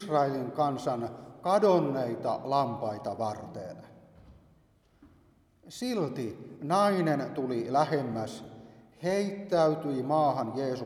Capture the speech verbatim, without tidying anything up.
Israelin kansan kadonneita lampaita varten. Silti nainen tuli lähemmäs, heittäytyi maahan Jeesuksen